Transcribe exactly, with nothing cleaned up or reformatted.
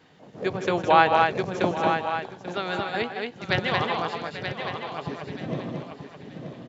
People say one, people say one. It's not even, I mean, depending on how much, depending on how much.